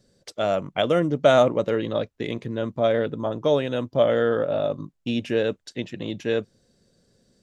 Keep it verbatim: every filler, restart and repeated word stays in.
um, I learned about, whether, you know, like the Incan Empire, the Mongolian Empire, um, Egypt, ancient Egypt.